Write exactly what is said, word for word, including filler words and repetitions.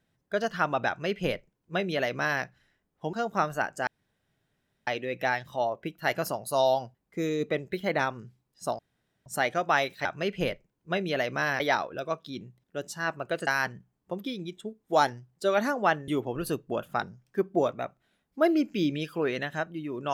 ก็จะทำมาแบบไม่เผ็ดไม่มีอะไรมากผมเพิ่มความสะใจโดยการขอพริกไทยก็สองซองคือเป็นพริกไทยดำสองใส่เข้าไปแบบไม่เผ็ดไม่มีอะไรมากเขย่าแล้วก็กินรสชาติมันก็จะจานผมกินอย่างนี้ทุกวันจนกระทั่งวันอยู่ผมรู้สึกปวดฟันคือปวดแบบไม่มีปี่มีขลุ่ยนะครับอยู่ๆนอน